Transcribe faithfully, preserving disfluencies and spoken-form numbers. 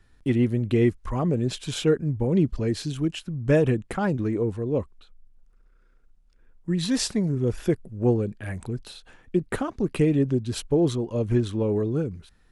It even gave prominence to certain bony places which the bed had kindly overlooked. Resisting the thick woolen anklets, it complicated the disposal of his lower limbs.